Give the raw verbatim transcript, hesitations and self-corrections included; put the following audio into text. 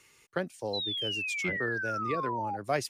Printful because it's cheaper right. than the other one, or vice